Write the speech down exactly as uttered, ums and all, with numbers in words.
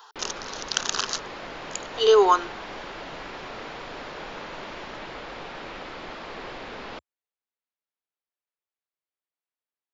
леон